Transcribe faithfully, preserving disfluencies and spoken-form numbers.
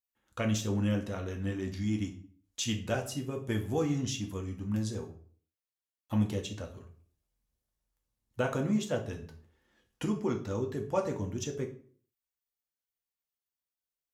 ca niște unelte ale nelegiuirii, ci dați-vă pe voi înșivă lui Dumnezeu. Am încheiat citatul. Dacă nu ești atent, trupul tău te poate conduce pe